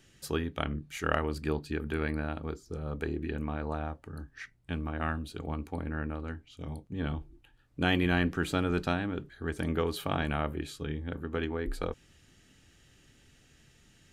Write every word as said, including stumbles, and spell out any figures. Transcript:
Sleep, I'm sure I was guilty of doing that with a baby in my lap or in my arms at one point or another. So, you know, ninety-nine percent of the time, it, everything goes fine, obviously. Everybody wakes up.